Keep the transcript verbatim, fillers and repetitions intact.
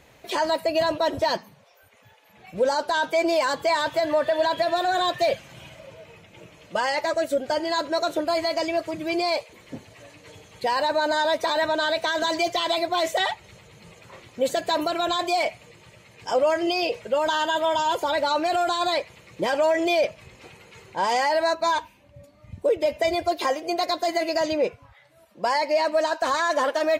ख्याल रखते ग्राम पंचायत बुलाता आते नहीं, आते आते मोटे बुलाते बराबर आते। बाया का कोई सुनता नहीं ना, आदमी को सुनता इधर गली में कुछ भी नहीं है। चारा बना रहे चारे बना रहे, कहाँ डाल दिए चारे के पैसे? निश्चित चंबर बना दिए। अब रोड नहीं, रोड आ रहा रोड आ रहा सारे गांव में रोड आ रहा है, यहाँ रोड नहीं आया। अरे बापा कुछ देखता ही नहीं, कोई ख्याल नहीं करता इधर की गली में। बाया गया बोला तो हाँ घर का मेट